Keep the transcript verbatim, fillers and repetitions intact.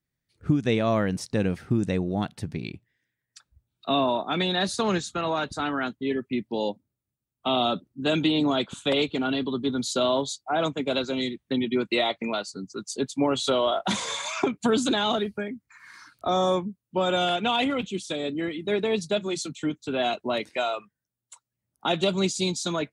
who they are instead of who they want to be? Oh, I mean, as someone who spent a lot of time around theater people, uh, them being like fake and unable to be themselves, I don't think that has anything to do with the acting lessons. It's it's more so a personality thing. Um, but uh, no, I hear what you're saying. You're there. There's definitely some truth to that. Like, um, I've definitely seen some like